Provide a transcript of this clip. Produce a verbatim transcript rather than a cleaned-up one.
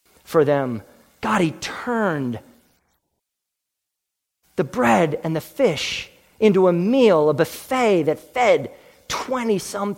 for them. God, he turned the bread and the fish into a meal, a buffet that fed twenty-some